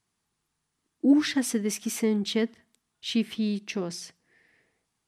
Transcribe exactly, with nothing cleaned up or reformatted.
Ușa se deschise încet și fiicios.